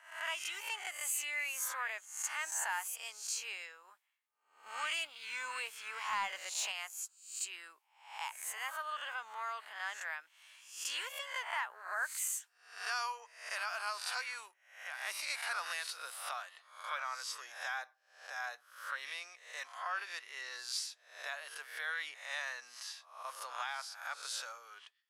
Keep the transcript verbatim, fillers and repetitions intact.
I do think that the series sort of tempts us into, wouldn't you, if you had the chance, do X? And that's a little bit of a moral conundrum. Do you think that that works? No, and, and I'll tell you, I think it kind of lands with a thud, quite honestly, that that framing, and part of it is that at the very end of the last episode,